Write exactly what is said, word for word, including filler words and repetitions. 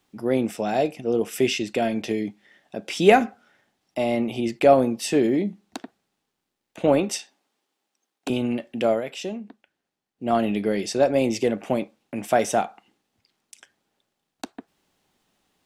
green flag, the little fish is going to appear, and he's going to point in direction ninety degrees. So that means he's going to point and face up.